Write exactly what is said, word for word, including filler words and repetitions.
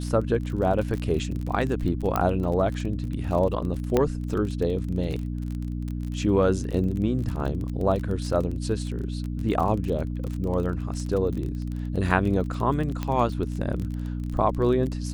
subject to ratification by the people at an election to be held on the fourth Thursday of May. She was, in the meantime, like her southern sisters, the object of northern hostilities, and having a common cause with them, properly anticipated